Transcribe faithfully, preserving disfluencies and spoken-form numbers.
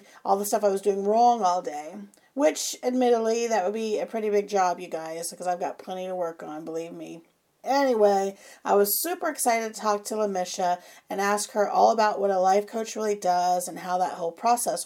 all the stuff I was doing wrong all day. Which, admittedly, that would be a pretty big job, you guys, because I've got plenty to work on, believe me. Anyway, I was super excited to talk to Lamisha and ask her all about what a life coach really does and how that whole process